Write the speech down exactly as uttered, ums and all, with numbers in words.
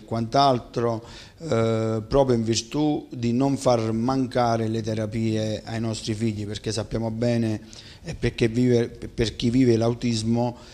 Quant'altro, eh, proprio in virtù di non far mancare le terapie ai nostri figli, perché sappiamo bene, e perché vive, per chi vive l'autismo